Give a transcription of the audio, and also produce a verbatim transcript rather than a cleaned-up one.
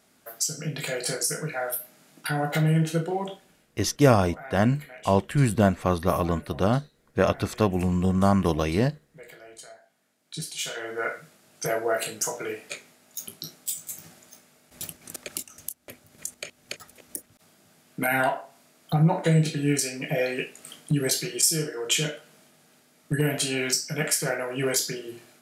some indicators that we have power coming into the board. Eski aitten altı yüzden fazla alıntıda ve atıfta bulunduğundan dolayı just to show that they're working properly. Now, I'm not going to be using a U S B serial chip. We're going to use an external U S B